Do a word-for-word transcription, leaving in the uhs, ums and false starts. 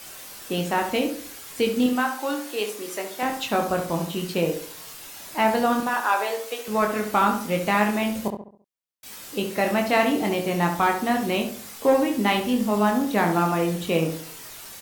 તે સાથે સિડનીમાં કુલ કેસની સંખ્યા છ પર પહોંચી છે. એવલોનમાં આવેલ પિટવોટર પામ્સ રિટાયરમેન્ટ એક કર્મચારી અને તેના પાર્ટનરને કોવિડ નાઇન્ટીન હોવાનું જાણવા મળ્યું છે.